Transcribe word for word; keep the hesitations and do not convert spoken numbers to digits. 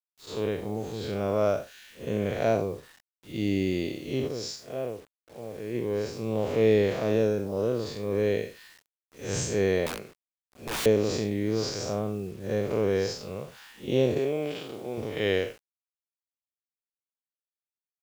llamaba Ado, y, y Ado, como digo, no es allá del modelo, sino de, de, de los individuos que estaban dentro de eso, ¿no? Y en un, eh,